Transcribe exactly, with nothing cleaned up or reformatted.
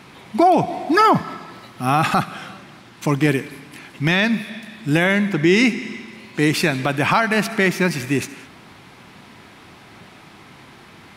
Go. No. Ah, forget it. Men, learn to be patient. But the hardest patience is this.